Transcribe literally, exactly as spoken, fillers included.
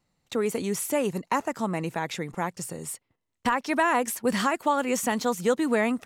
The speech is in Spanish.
Factories that use safe and ethical manufacturing practices. Pack your bags with high-quality essentials you'll be wearing